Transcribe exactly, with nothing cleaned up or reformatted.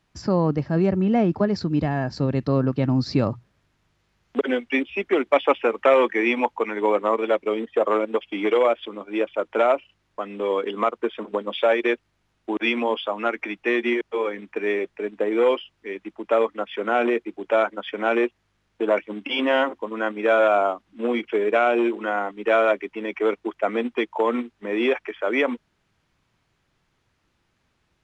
caso de Javier Milei, ¿cuál es su mirada sobre todo lo que anunció? Bueno, en principio el paso acertado que dimos con el gobernador de la provincia, Rolando Figueroa, hace unos días atrás, cuando el martes en Buenos Aires pudimos aunar criterio entre treinta y dos eh, diputados nacionales, diputadas nacionales de la Argentina, con una mirada muy federal, una mirada que tiene que ver justamente con medidas que sabíamos